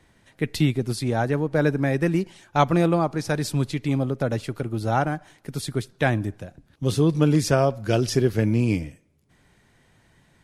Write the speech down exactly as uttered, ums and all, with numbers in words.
ਕਿ ਠੀਕ ਹੈ ਤੁਸੀਂ ਆ ਜਾਵੋ। ਪਹਿਲੇ ਤਾਂ ਮੈਂ ਇਹਦੇ ਲਈ ਆਪਣੇ ਵੱਲੋਂ ਆਪਣੀ ਸਾਰੀ ਸਮੁੱਚੀ ਟੀਮ ਵੱਲੋਂ ਤੁਹਾਡਾ ਸ਼ੁਕਰਗੁਜ਼ਾਰ ਹਾਂ ਕਿ ਤੁਸੀਂ ਕੁਛ ਟਾਈਮ ਦਿੱਤਾ। ਮਸੂਦ ਮੱਲੀ ਸਾਹਿਬ, ਗੱਲ ਸਿਰਫ ਇੰਨੀ ਹੈ